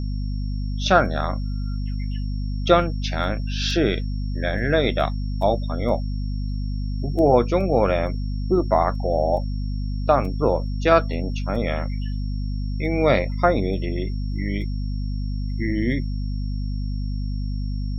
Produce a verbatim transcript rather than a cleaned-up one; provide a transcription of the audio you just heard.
善良金钱是人类的好朋友，不过中国人不把狗当作家庭成员，因为汉语里与与